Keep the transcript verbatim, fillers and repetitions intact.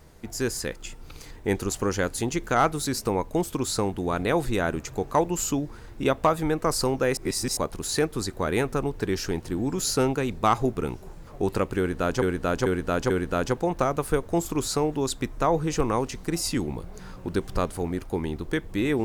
e dezessete. Entre os projetos indicados estão a construção do anel viário de Cocal do Sul e a pavimentação da S C quatrocentos e quarenta no trecho entre Uruçanga e Barro Branco. Outra prioridade, prioridade, prioridade, prioridade apontada foi a construção do Hospital Regional de Criciúma. O deputado Valmir Comim, do P P,